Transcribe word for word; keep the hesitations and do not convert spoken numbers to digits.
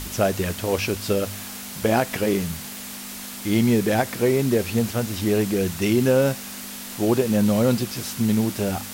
Zeit der Torschütze Berggren. Emil Berggren, der vierundzwanzigjährige Däne, wurde in der neunundsiebzigsten Minute